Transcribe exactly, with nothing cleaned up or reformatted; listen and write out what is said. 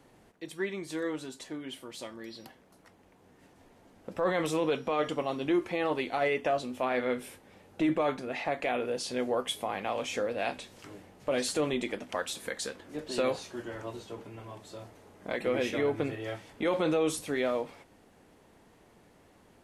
It's reading zeros as twos for some reason. The program is a little bit bugged, but on the new panel, the i eight thousand five, I've debugged the heck out of this, and it works fine, I'll assure that. But I still need to get the parts to fix it. You have to so, use a screwdriver, I'll just open them up, so... Alright, go ahead, you open, you open those three, I'll